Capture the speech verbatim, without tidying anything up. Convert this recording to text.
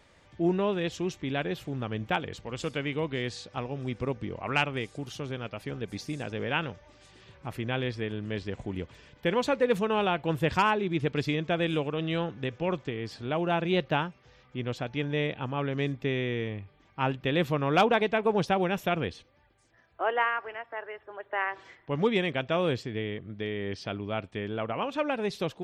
uno de sus pilares fundamentales. Por eso te digo que es algo muy propio, hablar de cursos de natación, de piscinas, de verano, a finales del mes de julio. Tenemos al teléfono a la concejal y vicepresidenta del Logroño Deportes, Laura Arrieta, y nos atiende amablemente al teléfono. Laura, ¿qué tal? ¿Cómo está? Buenas tardes. Hola, buenas tardes, ¿cómo estás? Pues muy bien, encantado de, de, de saludarte, Laura. Vamos a hablar de estos